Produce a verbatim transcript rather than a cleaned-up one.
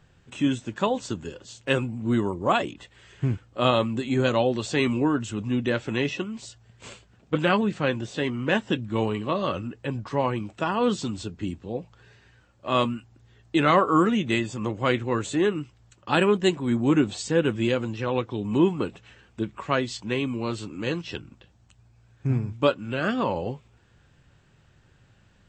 accused the cults of this, and we were right, hmm. um, that you had all the same words with new definitions. But now we find the same method going on and drawing thousands of people. Um, in our early days in the White Horse Inn, I don't think we would have said of the evangelical movement that Christ's name wasn't mentioned. Hmm. But now,